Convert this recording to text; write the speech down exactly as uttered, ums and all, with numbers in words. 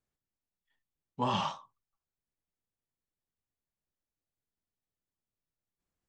와,